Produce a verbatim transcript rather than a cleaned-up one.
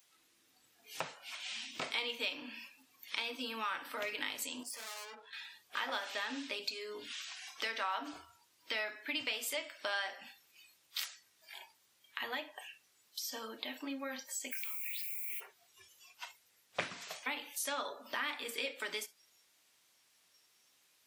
anything, anything you want for organizing. So I love them. They do their job. They're pretty basic, but I like them. So definitely worth six dollars. Right, so that is it for this